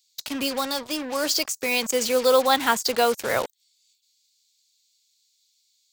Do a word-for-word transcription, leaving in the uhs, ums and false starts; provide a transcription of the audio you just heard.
can be one of the worst experiences your little one has to go through.